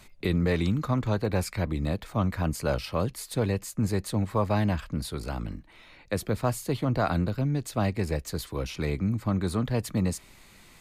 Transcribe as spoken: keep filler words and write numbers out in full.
In Berlin kommt heute das Kabinett von Kanzler Scholz zur letzten Sitzung vor Weihnachten zusammen. Es befasst sich unter anderem mit zwei Gesetzesvorschlägen von Gesundheitsminister